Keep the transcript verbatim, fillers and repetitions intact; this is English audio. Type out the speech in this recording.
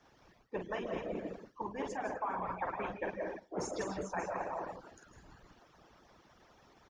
The lady who lives on a farm in Eureka is still in sight.